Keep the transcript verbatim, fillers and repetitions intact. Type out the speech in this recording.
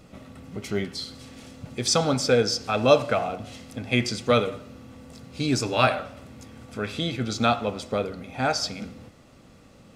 which reads, "If someone says, 'I love God,' and hates his brother, he is a liar. For he who does not love his brother whom he has seen